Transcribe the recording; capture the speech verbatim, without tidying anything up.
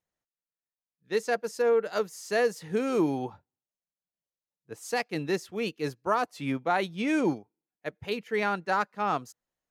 This episode of Says Who, the second this week, is brought to you by you at patreon dot com